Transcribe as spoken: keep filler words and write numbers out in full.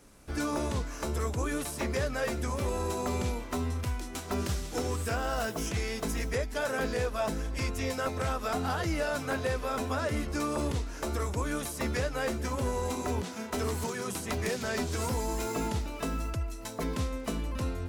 Другую себе найду. Удачи тебе, королева, иди направо, а я налево пойду. Другую себе найду, другую себе найду.